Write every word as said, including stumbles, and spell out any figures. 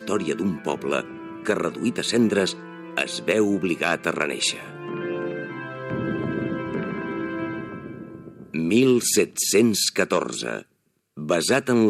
història d'un poble que, reduït a cendres, es veu obligat a renéixer. mil set-cents catorze. Basat en